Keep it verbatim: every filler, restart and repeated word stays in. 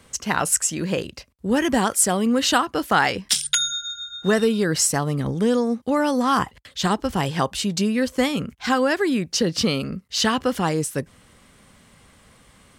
tasks you hate? What about selling with Shopify? Whether you're selling a little or a lot, Shopify helps you do your thing, however you cha-ching. Shopify is the